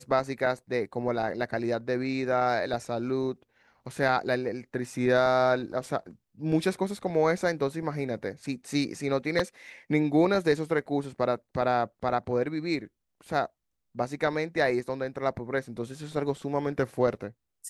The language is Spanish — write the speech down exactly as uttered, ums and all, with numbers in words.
básicas de como la, la calidad de vida, la salud, o sea, la electricidad, o sea, muchas cosas como esa. Entonces imagínate, si, si, si no tienes ninguno de esos recursos para, para, para poder vivir, o sea, básicamente ahí es donde entra la pobreza. Entonces eso es algo sumamente fuerte.